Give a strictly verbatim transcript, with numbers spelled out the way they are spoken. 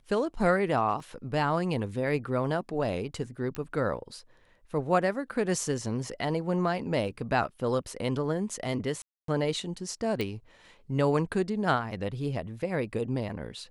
Philip hurried off, bowing in a very grown-up way to the group of girls. For whatever criticisms anyone might make about Philip's indolence and disinclination to study, no one could deny that he had very good manners.